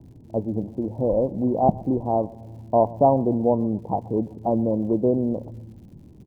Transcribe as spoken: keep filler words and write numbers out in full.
as you can see here, we actually have our sound in one package, and then within